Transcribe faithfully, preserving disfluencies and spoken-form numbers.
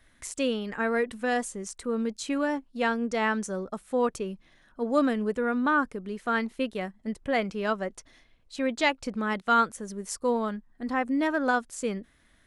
sixteen, I wrote verses to a mature young damsel of forty, a woman with a remarkably fine figure, and plenty of it. She rejected my advances with scorn, and I have never loved since.